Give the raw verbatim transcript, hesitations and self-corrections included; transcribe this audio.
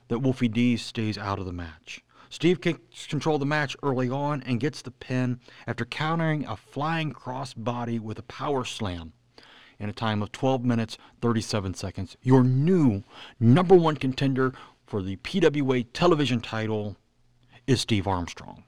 that Wolfie D stays out of the match. Steve takes control of the match early on and gets the pin after countering a flying crossbody with a power slam in a time of twelve minutes, thirty-seven seconds. Your new number one contender for the P W A television title is Steve Armstrong.